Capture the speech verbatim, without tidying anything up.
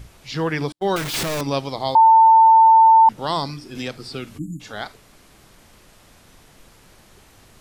Geordie LaForge fell in love with a Holly Brahms in the episode Booby Trap.